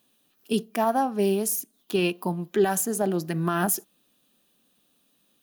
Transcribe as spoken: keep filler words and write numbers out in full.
Y cada vez que complaces a los demás,